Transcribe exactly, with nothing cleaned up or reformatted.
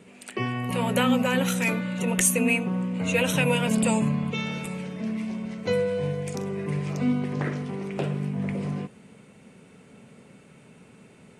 תודה רבה לכם, אתם מקסימים. שיהיה לכם ערב טוב.